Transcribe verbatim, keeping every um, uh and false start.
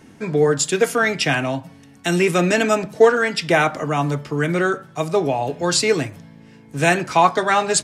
boards to the furring channel and leave a minimum quarter inch gap around the perimeter of the wall or ceiling. Then caulk around this